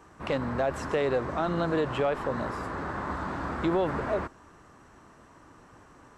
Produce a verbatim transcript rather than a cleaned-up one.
In that state of unlimited joyfulness, you will